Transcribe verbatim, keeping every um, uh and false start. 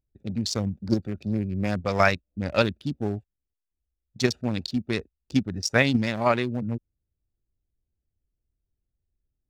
and do some good for the community, man. But like, man, other people just want to keep it keep it the same, man. All they want no